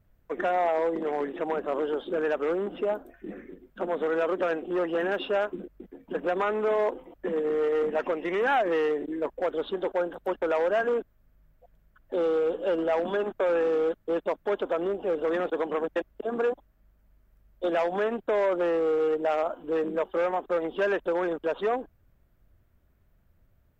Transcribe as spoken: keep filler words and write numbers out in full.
Acá hoy nos movilizamos de Desarrollo Social de la provincia, estamos sobre la ruta veintidós y Anaya, reclamando eh, la continuidad de los cuatrocientos cuarenta puestos laborales, eh, el aumento de, de esos puestos también que el gobierno se comprometió en diciembre, el aumento de, la, de los programas provinciales según la inflación,